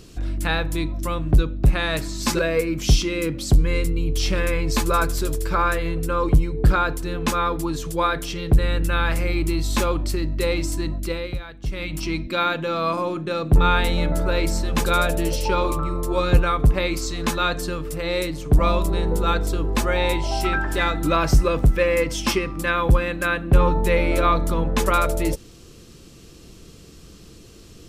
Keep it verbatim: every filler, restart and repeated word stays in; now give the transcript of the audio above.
Havoc from the past, slave ships, many chains, lots of cotton. Oh, you caught them, I was watching and I hated. So today's the day I change it. Gotta hold up my in place and gotta show you what I'm pacing. Lots of heads rolling, lots of bread shipped out. Lost love feds chip now and I know they all gon' profit.